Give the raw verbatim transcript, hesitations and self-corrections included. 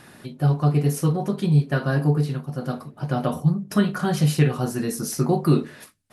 いたおかげで、その時にいた外国人の方々、方々、本当に感謝してるはずです。すごく